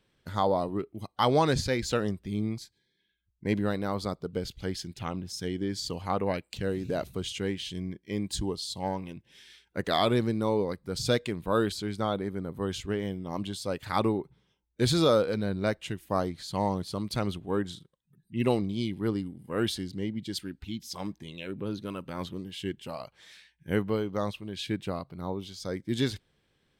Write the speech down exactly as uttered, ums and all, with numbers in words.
how I re- I want to say certain things. Maybe right now is not the best place and time to say this. So how do I carry that frustration into a song? And like, I don't even know, like the second verse, there's not even a verse written. I'm just like, how do, this is a, an electrifying song. Sometimes words, you don't need really verses. Maybe just repeat something. Everybody's going to bounce when the shit drop. Everybody bounce when the shit drop. And I was just like, it just,